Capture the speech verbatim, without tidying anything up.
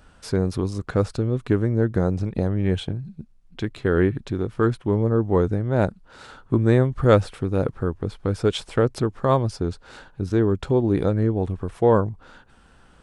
since it was the custom of giving their guns and ammunition to carry to the first woman or boy they met, whom they impressed for that purpose by such threats or promises as they were totally unable to perform,